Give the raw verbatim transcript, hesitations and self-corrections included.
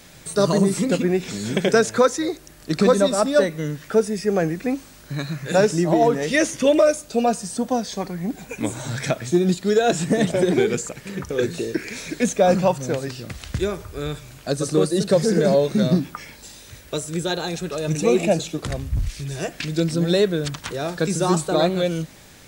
Da bin ich, da bin ich. Das ist Kossi. Ihr könnt Kossi ihn auch abdecken. Hier. Kossi ist hier mein Liebling. Das ist, liebe oh, ihn, hier ist Thomas. Thomas ist super, schaut euch hin. Oh, geil. Sieht nicht gut aus? Nee, das sagt. Okay. Ist geil, kauft sie euch. Ja, äh. Also ist los, ich kauf sie mir auch, ja. Was, wie seid ihr eigentlich mit eurem Label? Ich will kein Stück haben. Ne? Mit unserem Label. Ja, kannst du uns fragen, wenn,